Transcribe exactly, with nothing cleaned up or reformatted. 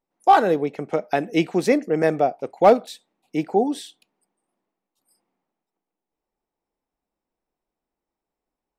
Finally, we can put an equals in. Remember the quote equals